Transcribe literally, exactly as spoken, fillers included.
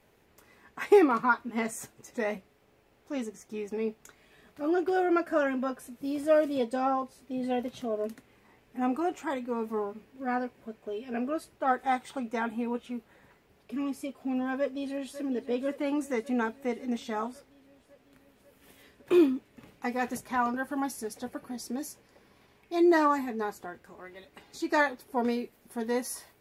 I am a hot mess today. Please excuse me. I'm going to go over my coloring books. These are the adults. These are the children. And I'm going to try to go over rather quickly. And I'm going to start actually down here, which you can only see a corner of it. These are some of the bigger things that do not fit in the shelves. I got this calendar for my sister for Christmas. And no, I have not started coloring it. She got it for me for this